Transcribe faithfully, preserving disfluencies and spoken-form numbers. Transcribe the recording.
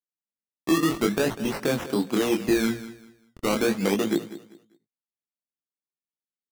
It is the best distance to play till brothers by the bay.